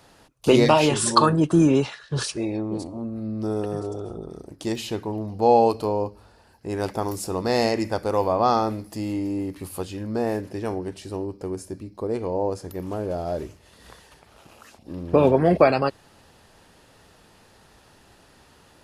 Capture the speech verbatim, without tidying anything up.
Chi Dei esce bias con, cognitivi. sì, un, eh, chi esce con un voto in realtà non se lo merita, però va avanti più facilmente. Diciamo che ci sono tutte queste piccole cose che magari... Boh, mm, comunque la